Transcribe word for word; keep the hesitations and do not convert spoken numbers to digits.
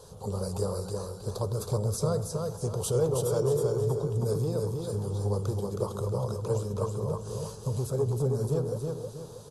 pendant la guerre de trente-neuf quarante-cinq. Et pour cela, il fallait beaucoup de navires. Vous vous rappelez du débarquement, la plage du débarquement. Donc il fallait beaucoup de navires.